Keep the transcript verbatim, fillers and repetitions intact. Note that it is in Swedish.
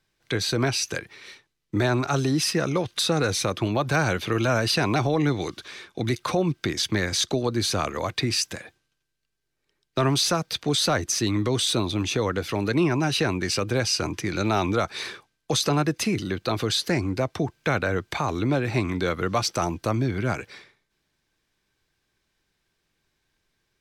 semester. Men Alicia låtsades att hon var där för att lära känna Hollywood och bli kompis med skådisar och artister. När de satt på sightseeingbussen som körde från den ena kändisadressen till den andra och stannade till utanför stängda portar där palmer hängde över bastanta murar,